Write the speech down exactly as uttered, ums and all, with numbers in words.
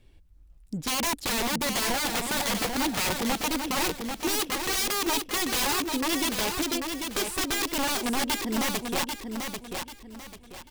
जेह्ड़ी चाल्ली दे बारे असें अज्ज अपनी बालकनी च दिक्खेआ, में सारे रिश्तेदार किन्ने जे बैठे दे ते सबर कन्नै उ'नें गी खंदे दिक्खेआ।